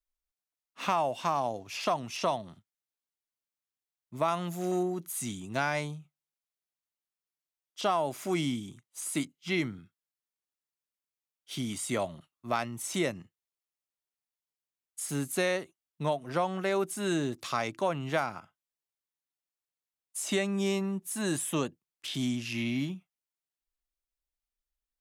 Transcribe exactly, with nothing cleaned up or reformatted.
浩浩荡荡，萬物自哀。朝暉夕陰，氣象萬千。此節樂融六字太乾也，千音自述譬喻。